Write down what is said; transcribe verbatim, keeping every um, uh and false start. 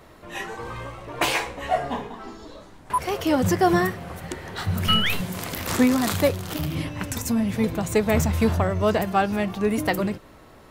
可以给我这个吗 ？OK OK. Free one. Take. I took so many free plastic bags. I feel horrible. The environmentalists are gonna